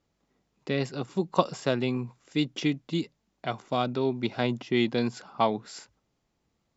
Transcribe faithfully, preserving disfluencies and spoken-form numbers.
there is a food court selling Fettuccine Alfredo behind Jayden's house